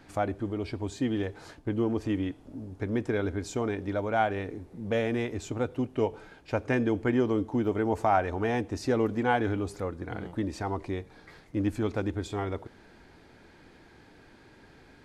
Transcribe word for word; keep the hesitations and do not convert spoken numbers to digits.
fare il più veloce possibile per due motivi: permettere alle persone di lavorare bene e soprattutto ci attende un periodo in cui dovremo fare come ente sia l'ordinario che lo straordinario, mm. quindi siamo anche in difficoltà di personale da qui.